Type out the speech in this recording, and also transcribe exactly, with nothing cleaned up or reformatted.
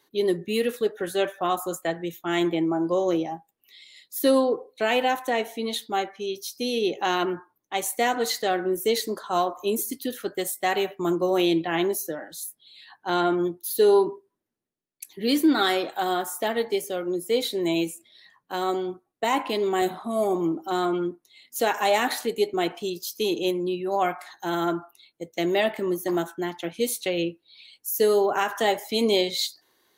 you know, beautifully preserved fossils that we find in Mongolia. So right after I finished my PhD, um, I established an organization called Institute for the Study of Mongolian Dinosaurs. Um, so the reason I uh, started this organization is um, back in my home, um, so I actually did my PhD in New York um, at the American Museum of Natural History. So after I finished,